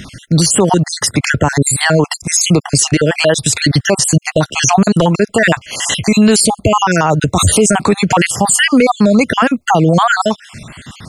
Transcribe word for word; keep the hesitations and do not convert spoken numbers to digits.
Guissoro explique par les liens aux discussions de précédés réglages, puisque les méthodes se débarquent même d'Angleterre. Ils ne sont pas de parfaits inconnus pour les Français, mais on n'en est quand même pas loin. Alors,